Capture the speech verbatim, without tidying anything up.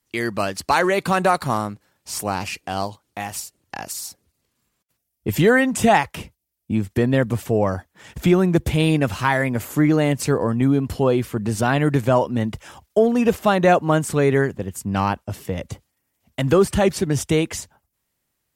earbuds. Buy Raycon.com slash LSS. If you're in tech, you've been there before. Feeling the pain of hiring a freelancer or new employee for design or development only to find out months later that it's not a fit. And those types of mistakes